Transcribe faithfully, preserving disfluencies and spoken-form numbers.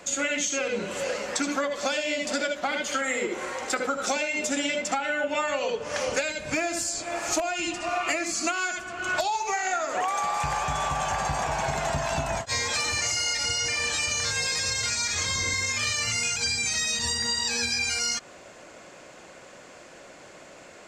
To proclaim to the country, to proclaim to the entire world that this fight is not over!